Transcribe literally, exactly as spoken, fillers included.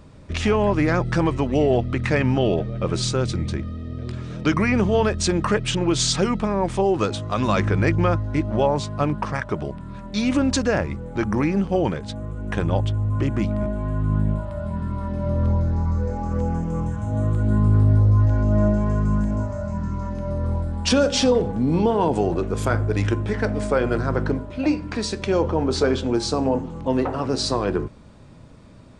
Cure, the outcome of the war became more of a certainty. The Green Hornet's encryption was so powerful that, unlike Enigma, it was uncrackable. Even today, the Green Hornet cannot be beaten. Churchill marvelled at the fact that he could pick up the phone and have a completely secure conversation with someone on the other side of it.